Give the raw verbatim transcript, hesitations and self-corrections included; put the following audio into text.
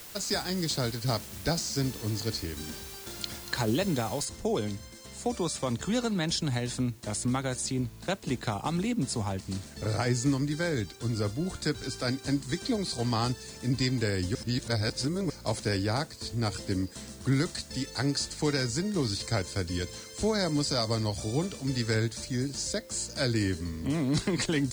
Dass ihr eingeschaltet habt, das sind unsere Themen. Kalender aus Polen. Fotos von queeren Menschen helfen, das Magazin Replika am Leben zu halten. Reisen um die Welt. Unser Buchtipp ist ein Entwicklungsroman, in dem der Junge auf der Jagd nach dem Glück die Angst vor der Sinnlosigkeit verliert. Vorher muss er aber noch rund um die Welt viel Sex erleben. Klingt